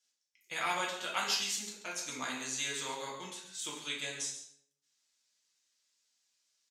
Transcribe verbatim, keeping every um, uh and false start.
Er arbeitete anschließend als Gemeindeseelsorger und Suffraganist.